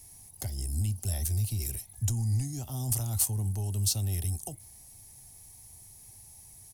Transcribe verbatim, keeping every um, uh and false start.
kan je niet blijven negeren. Doe nu je aanvraag voor een bodemsanering op